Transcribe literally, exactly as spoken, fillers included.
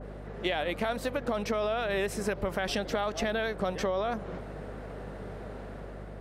Yeah, it comes with a controller. This is a professional twelve channel controller.